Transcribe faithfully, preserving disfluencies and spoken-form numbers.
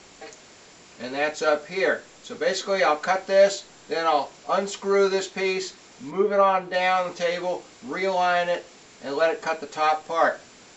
and that's up here. So basically I'll cut this, then I'll unscrew this piece, move it on down the table, realign it, and let it cut the top part.